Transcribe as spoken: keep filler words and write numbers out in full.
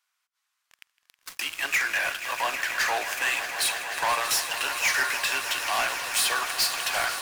The Internet of Uncontrolled Things brought us into distributed denial of service attacks.